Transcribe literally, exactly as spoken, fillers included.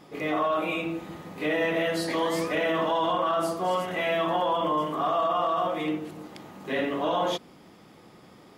Que ahí, que estos eonas con eonon, amin, ten